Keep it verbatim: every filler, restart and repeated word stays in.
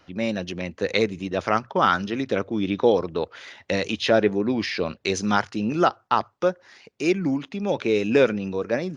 di management editi da Franco Angeli, tra cui ricordo eh, H R Evolution e Smarting App, e l'ultimo che è Learning Organization